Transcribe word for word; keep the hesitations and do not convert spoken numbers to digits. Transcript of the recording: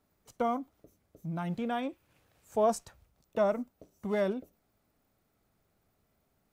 term ninety-nine, first term twelve,